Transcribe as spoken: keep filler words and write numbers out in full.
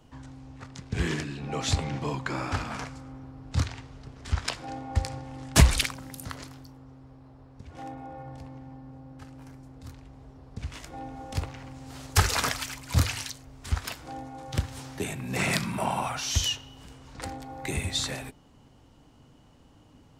Él nos invoca. Tenemos que ser